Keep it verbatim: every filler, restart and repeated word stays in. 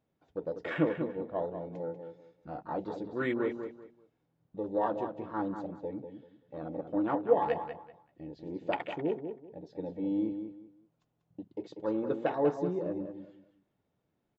but that's kind of what people call home, where uh, I disagree with the logic behind something, and I'm going to point out why. And it's going to be factual, and it's going to be explaining the fallacy and